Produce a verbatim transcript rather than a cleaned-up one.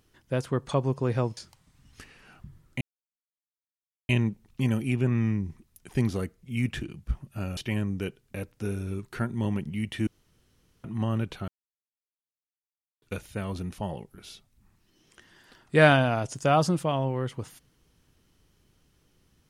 That's where publicly held. And, you know, even things like YouTube, uh, understand that at the current moment, YouTube monetize a thousand followers. Yeah, it's a thousand followers with